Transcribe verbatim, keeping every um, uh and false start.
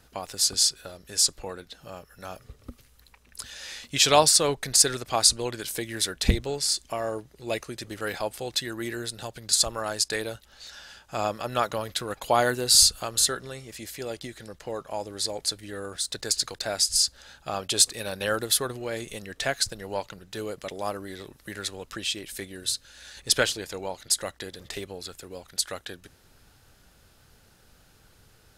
hypothesis um, is supported uh, or not. You should also consider the possibility that figures or tables are likely to be very helpful to your readers in helping to summarize data. Um, I'm not going to require this, um, certainly. If you feel like you can report all the results of your statistical tests uh, just in a narrative sort of way in your text, then you're welcome to do it, but a lot of reader, readers will appreciate figures, especially if they're well constructed, and tables if they're well constructed.